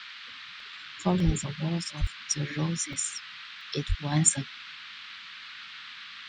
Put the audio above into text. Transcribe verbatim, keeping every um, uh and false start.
Following the Wars of the Roses, it once again